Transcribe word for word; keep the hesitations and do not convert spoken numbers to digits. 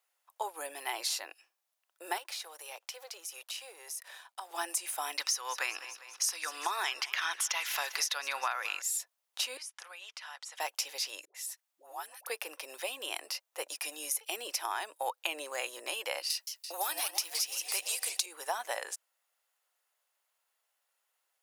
or rumination. Make sure the activities you choose are ones you find absorbing, so your mind can't stay focused on your worries. Choose three types of activities. One quick and convenient that you can use anytime or anywhere you need it. One activity that you could do with others.